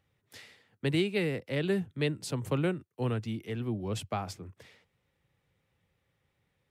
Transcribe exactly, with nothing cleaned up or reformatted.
Men det er ikke alle mænd, som får løn under de elleve ugers barsel.